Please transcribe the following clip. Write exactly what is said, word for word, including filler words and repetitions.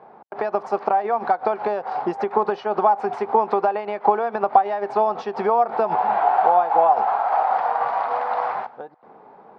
Торпедовцы втроем, как только истекут еще двадцать секунд удаления Кулемина, появится он четвертым. Ой, гол.